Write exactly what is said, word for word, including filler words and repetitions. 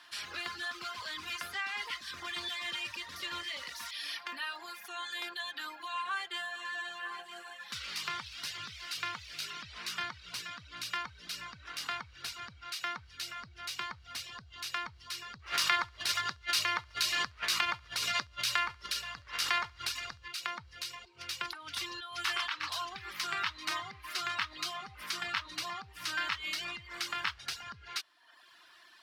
Remember when we said, wouldn't let it get to this. Now we're falling underwater. Don't you know that I'm over, I'm over, I'm over, I'm over this.